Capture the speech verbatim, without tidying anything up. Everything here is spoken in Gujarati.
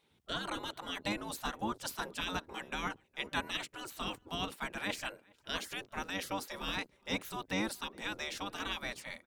આ રમત માટેનું સર્વોચ્ચ સંચાલક મંડળ ઇન્ટરનેશનલ સોફ્ટબોલ ફેડરેશન આશ્રિત પ્રદેશો સિવાય એકસો તેર સભ્ય દેશો ધરાવે છે.